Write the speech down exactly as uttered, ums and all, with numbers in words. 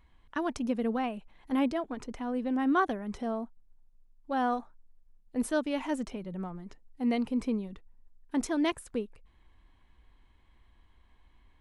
I want to give it away, and I don't want to tell even my mother until... well... And Sylvia hesitated a moment, and then continued. Until next week.